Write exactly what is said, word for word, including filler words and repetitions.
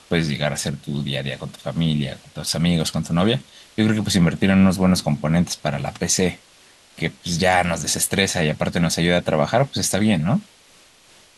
puedes llegar a hacer tu día a día con tu familia, con tus amigos, con tu novia. Yo creo que pues invertir en unos buenos componentes para la P C, que pues ya nos desestresa y aparte nos ayuda a trabajar, pues está bien, ¿no?